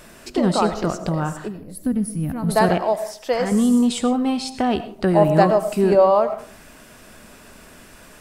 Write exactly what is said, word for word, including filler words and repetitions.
意識のシフトとは、ストレスや恐れ、他人に証明したいという欲求